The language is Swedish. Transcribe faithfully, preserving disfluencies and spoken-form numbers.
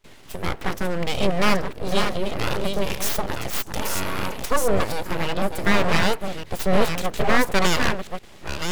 som jag pratade om det innan, ger ju leksaker destination i själva lite varmare, lite mikroklimaten.